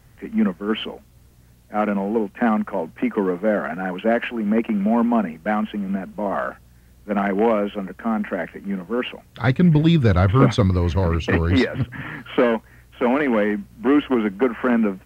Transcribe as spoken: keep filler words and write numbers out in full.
at Universal out in a little town called Pico Rivera, and I was actually making more money bouncing in that bar than I was under contract at Universal. I can believe that. I've heard so, some of those horror stories. Yes. So, so anyway, Bruce was a good friend of